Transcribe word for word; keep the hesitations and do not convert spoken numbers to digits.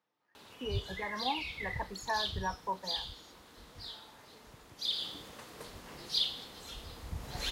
qui est également la capitale de la province.